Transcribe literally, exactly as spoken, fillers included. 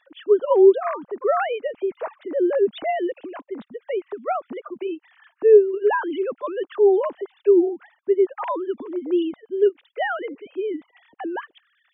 which was old Arthur Gride as he sat in a low chair looking up into the face of Ralph Nickleby, who, lounging upon the tall office stool, with his arms upon his knees, looked down into his, and that